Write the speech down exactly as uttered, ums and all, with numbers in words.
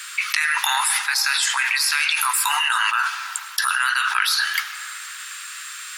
We turn off message when reciting a phone number to another person.